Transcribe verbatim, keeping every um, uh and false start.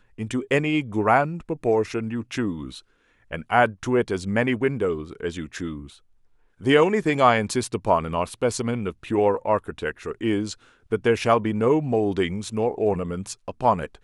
into any grand proportion you choose, and add to it as many windows as you choose. The only thing I insist upon in our specimen of pure architecture is that there shall be no mouldings nor ornaments upon it,